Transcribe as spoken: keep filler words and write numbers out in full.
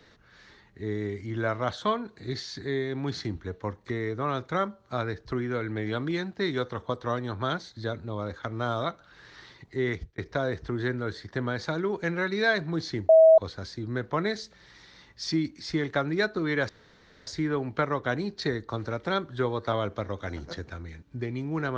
Eh, y la razón es eh, muy simple, porque Donald Trump ha destruido el medio ambiente y otros cuatro años más ya no va a dejar nada. Eh, está destruyendo el sistema de salud. En realidad es muy simple. Cosa. Si me pones, si, si el candidato hubiera sido un perro caniche contra Trump, yo votaba al perro caniche también. De ninguna manera.